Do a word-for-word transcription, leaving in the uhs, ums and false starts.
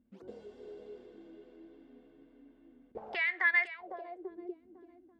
cantt थाना